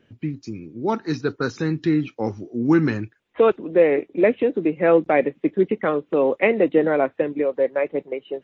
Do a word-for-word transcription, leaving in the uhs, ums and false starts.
beating, what is the percentage of women? So the elections will be held by the Security Council and the General Assembly of the United Nations